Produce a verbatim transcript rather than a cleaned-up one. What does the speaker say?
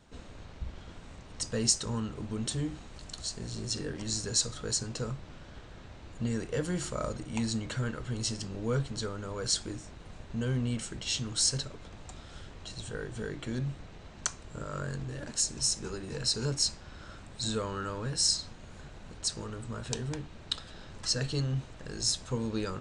It's based on Ubuntu, so as you can see there it uses their software center. Nearly every file that uses a new current operating system will work in Zorin O S with no need for additional setup, which is very very good. Uh, and the accessibility there, so that's Zorin O S. It's one of my favorite. Second is probably on